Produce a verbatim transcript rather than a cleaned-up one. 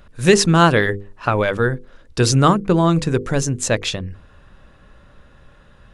This matter, however, does not belong to the present section.